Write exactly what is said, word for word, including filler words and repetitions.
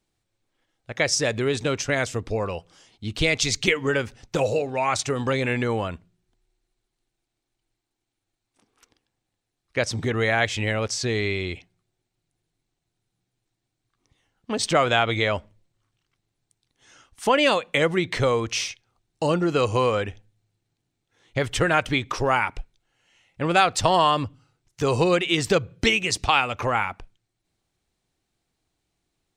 Like I said, there is no transfer portal. You can't just get rid of the whole roster and bring in a new one. Got some good reaction here. Let's see. I'm going to start with Abigail. Funny how every coach under the hood have turned out to be crap. And without Tom, the hood is the biggest pile of crap.